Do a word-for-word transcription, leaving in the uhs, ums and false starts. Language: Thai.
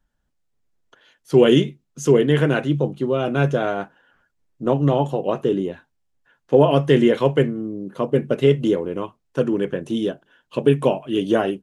สวยสวยในขณะที่ผมคิดว่าน่าจะน้องๆของออสเตรเลียเพราะว่าออสเตรเลียเขาเป็นเขาเป็นประเทศเดี่ยวเลยเนาะถ้าดูในแผนที่อ่ะเขาเป็นเกาะใหญ่